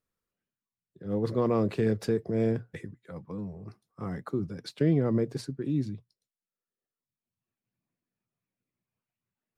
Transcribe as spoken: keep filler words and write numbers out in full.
Yo, what's going on, Kev Tech, man? Here we go. Boom. All right, cool. That StreamYard made this super easy.